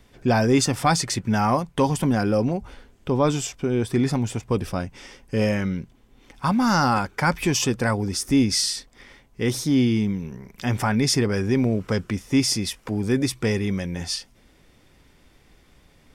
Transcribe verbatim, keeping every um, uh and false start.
Δηλαδή σε φάση ξυπνάω, το έχω στο μυαλό μου, το βάζω στη λίστα μου στο Spotify. Ε, άμα κάποιος τραγουδιστής έχει εμφανίσει, ρε παιδί μου, πεποιθήσεις που δεν τις περίμενες,